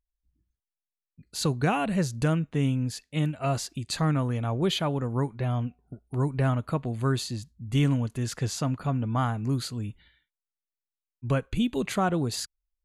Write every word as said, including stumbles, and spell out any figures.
So God has done things in us eternally, and I wish I would have wrote down wrote down a couple verses dealing with this, because some come to mind loosely. But people try to escape